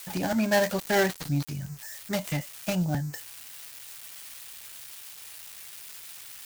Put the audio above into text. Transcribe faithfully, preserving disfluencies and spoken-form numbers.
The Army Medical Services Museum, Smithton, England.